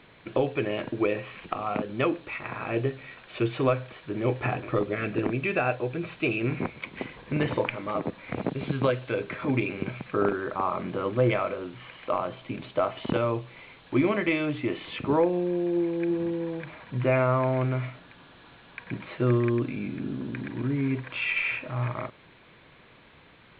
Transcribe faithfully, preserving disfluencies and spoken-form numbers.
open it with uh, Notepad. So select the Notepad program. Then when you do that, open Steam, and this will come up. This is like the coding for um, the layout of uh, Steam stuff. So what you want to do is just scroll down until you reach uh,